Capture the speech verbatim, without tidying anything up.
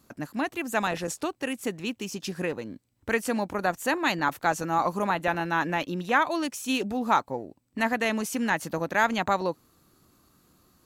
метрів за майже сто тридцять дві тисячі гривень. При цьому продавцем майна вказано громадянина на ім'я Олексій Булгаков. Нагадаємо, сімнадцятого травня Павло